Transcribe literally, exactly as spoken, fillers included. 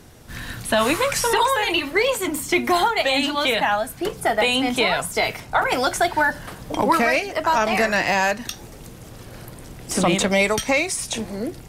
So we make so many reasons to go to Thank Angelo's you. Palace Pizza. That's Thank fantastic. You. All right, looks like we're, okay, we're right about I'm there. I'm going to add some tomato, tomato paste. Mm-hmm.